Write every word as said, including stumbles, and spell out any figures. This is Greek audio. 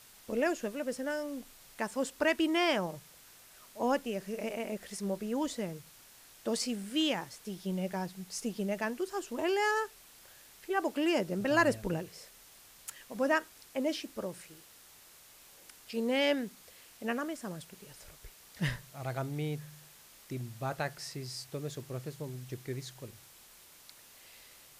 Το λέω σου, έβλεπες έναν καθώς πρέπει νέο, ότι ε, ε, ε, χρησιμοποιούσε τόση βία στη γυναίκα, στη γυναίκα του, θα σου έλεγα, φίλε, αποκλείεται, μπελάρες που λάλλεις. Οπότε, δεν έχει προφίλ. Και είναι ανάμεσα μας τούτοι οι άνθρωποι. Άρα κάνει την πάταξη στο μεσοπρόθεσμο και πιο δύσκολο.